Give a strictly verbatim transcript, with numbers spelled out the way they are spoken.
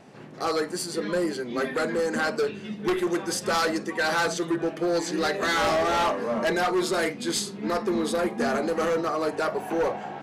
I was like, this is amazing. Like, Redman had the Wicked with the style. You think I had cerebral palsy, like, rah, rah. And that was like, just, nothing was like that. I never heard nothing like that before.